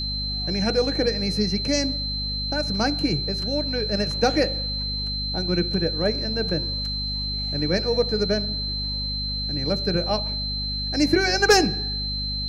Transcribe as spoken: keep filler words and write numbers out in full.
And he had a look at it and he says, you Ken, that's manky. It's worn out and it's dug it. I'm going to put it right in the bin. And he went over to the bin and he lifted it up and he threw it in the bin.